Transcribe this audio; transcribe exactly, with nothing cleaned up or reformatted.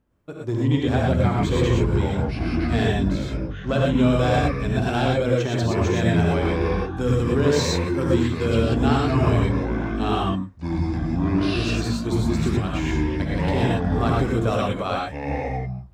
then you need to have that conversation with me and let me know that, and, and I have a better chance of understanding that way. The, the risk, or the, the not knowing, um, this is, this is too much. I can't, I'm not good without a goodbye.